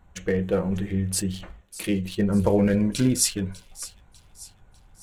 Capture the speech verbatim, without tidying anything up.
Später unterhielt sich Gretchen am Brunnen mit Lieschen.